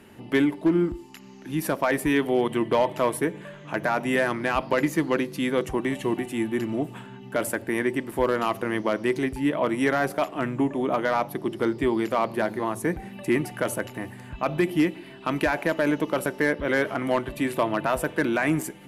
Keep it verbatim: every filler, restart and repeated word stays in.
बिल्कुल ही सफाई से वो जो डॉग था उसे हटा दिया है हमने। आप बड़ी से बड़ी चीज़ और छोटी से छोटी चीज़ भी रिमूव कर सकते हैं। देखिए बिफोर एंड आफ्टर में एक बार देख लीजिए। और ये रहा इसका अंडू टूल, अगर आपसे कुछ गलती हो गई तो आप जाके वहाँ से चेंज कर सकते हैं। अब देखिए हम क्या क्या पहले तो कर सकते हैं, पहले अनवांटेड चीज़ तो हम हटा सकते हैं। लाइंस